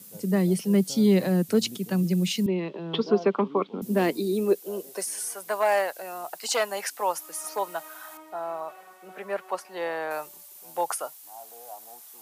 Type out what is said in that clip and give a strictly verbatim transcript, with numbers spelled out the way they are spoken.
Да, если найти э, точки там, где мужчины э, чувствуют себя комфортно. Да, и им, ну, то есть создавая, э, отвечая на их спрос, то есть условно, э, например, после бокса.